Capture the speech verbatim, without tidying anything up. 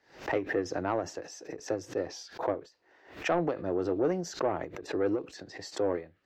Paper's analysis. It says this, quote, John Whitmer was a willing scribe but a reluctant historian.